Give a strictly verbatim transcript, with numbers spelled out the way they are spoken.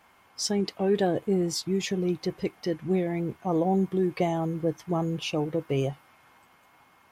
Saint Oda is usually depicted wearing a long blue gown with one shoulder bare.